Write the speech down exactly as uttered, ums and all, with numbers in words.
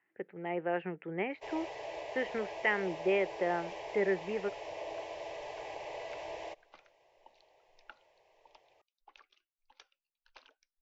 като най-важното нещо. Всъщност там идеята се развива